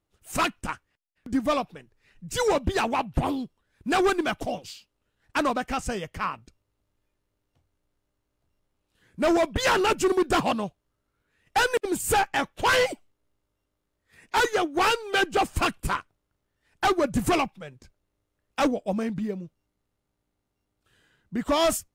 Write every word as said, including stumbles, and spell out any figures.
factor development di wo bi a wa bon na woni me course ana obeka say ye card na wo bi a na dwunu mu da ho no enim say ekwan aye one major factor our development our oman biemu because